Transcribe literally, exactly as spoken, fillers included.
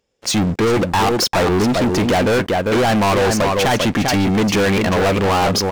to build apps by linking together A I models like ChatGPT, Midjourney, and eleven Labs